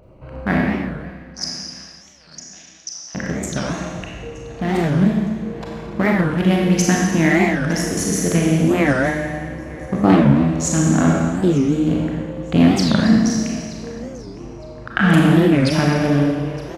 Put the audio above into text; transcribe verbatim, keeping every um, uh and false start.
Where would I be sent here? This is the day where we're going to some of the dance runs. I know there's probably